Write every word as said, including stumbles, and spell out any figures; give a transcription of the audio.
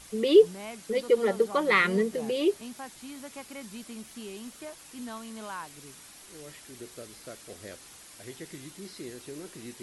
Biết, nói chung là tôi có làm nên tôi biết. Enfatiza que acredita em ciência e não em milagre. Eu acho que o deputado está correto. A gente acredita em ciência, eu não acredito